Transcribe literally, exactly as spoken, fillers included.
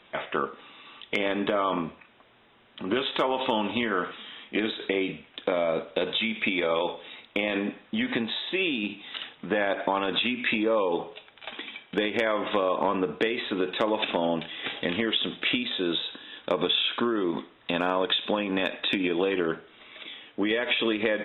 after. And um, this telephone here is a, uh, a G P O, and you can see that on a G P O they have uh, on the base of the telephone, and here's some pieces of a screw, and I'll explain that to you later. We actually had